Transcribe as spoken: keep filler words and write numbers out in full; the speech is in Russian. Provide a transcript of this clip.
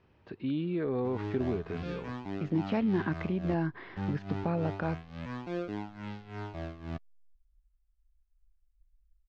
и э, впервые это сделал. Изначально Акрида выступала как